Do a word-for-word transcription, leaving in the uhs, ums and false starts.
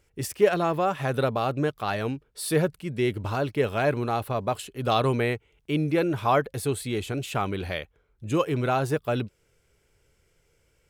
اس کے علاوہ حیدرآباد میں قائم صحت کی دیکھ بھال کے غیر منافع بخش اداروں میں انڈین ہارٹ اسوسی ایشن شامل ہے جو امراض قلب